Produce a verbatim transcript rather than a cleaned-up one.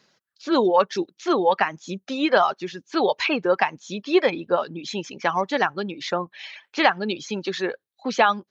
自我主自我感极低的，就是自我配得感极低的一个女性形象。然后这两个女生，这两个女性就是互相